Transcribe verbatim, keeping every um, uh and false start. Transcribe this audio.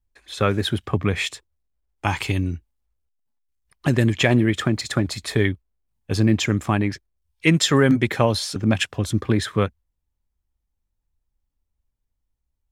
So this was published back in at the end of January twenty twenty-two as an interim findings. Interim because the Metropolitan Police were